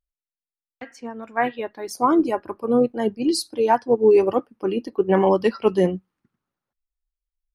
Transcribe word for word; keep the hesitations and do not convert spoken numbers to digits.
Швеція, Норвегія та Ісландія пропонують найбільш сприятливу у Європі політику для молодих родин.